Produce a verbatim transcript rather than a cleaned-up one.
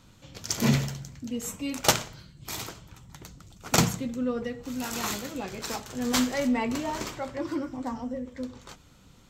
Biscuit বিস্কিটগুলো ওদের খুব লাগে, আমাদেরও লাগে। টপের মধ্যে এই ম্যাগি আর টপের মধ্যে আমাদের একটু